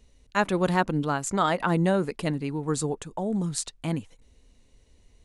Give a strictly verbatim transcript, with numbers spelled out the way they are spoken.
After what happened last night, I know that Kennedy will resort to almost anything.